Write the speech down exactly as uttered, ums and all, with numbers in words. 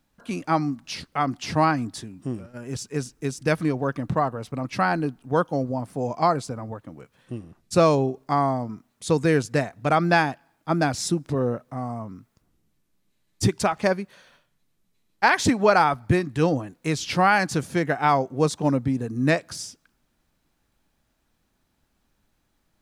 I'm tr- I'm trying to. Hmm. Uh, it's it's it's definitely a work in progress, but I'm trying to work on one for artists that I'm working with. Hmm. So um so there's that, but I'm not I'm not super um TikTok heavy. Actually, what I've been doing is trying to figure out what's going to be the next